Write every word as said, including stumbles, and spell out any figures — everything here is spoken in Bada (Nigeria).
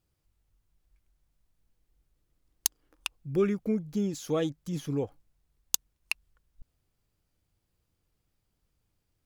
Boliku gin swai tisulo.